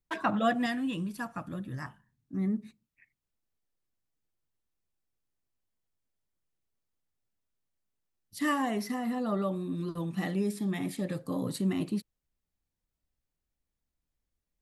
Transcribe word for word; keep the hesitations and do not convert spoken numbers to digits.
ชอบขับรถนะน้องหญิงไม่ชอบขับรถอยู่ละงั้นใช่ใช่ถ้าเราลงลงปารีสใช่ไหมเชอร์โดโกใช่ไหมที่